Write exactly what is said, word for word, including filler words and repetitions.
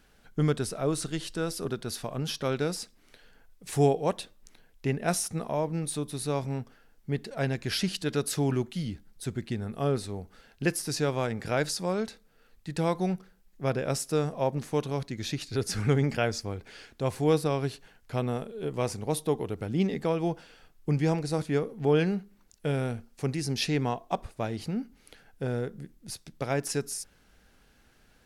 immer des Ausrichters oder des Veranstalters vor Ort, den ersten Abend sozusagen mit einer Geschichte der Zoologie zu beginnen. Also, letztes Jahr war in Greifswald die Tagung, war der erste Abendvortrag, die Geschichte der Zoologie in Greifswald. Davor, sage ich, kann er, war es in Rostock oder Berlin, egal wo. Und wir haben gesagt, wir wollen äh, von diesem Schema abweichen. Äh, es bereits jetzt